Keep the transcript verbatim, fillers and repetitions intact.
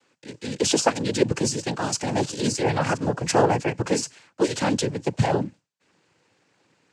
it's just something you do because you think, oh, it's going to make it easier and I have more control over it, because what you're trying to do with the pill